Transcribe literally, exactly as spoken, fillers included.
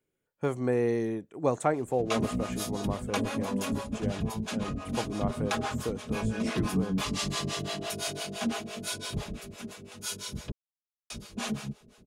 have made... Well, Titanfall one especially is one of my favourite games of this gen. Um, it's probably my favourite first-person shooter.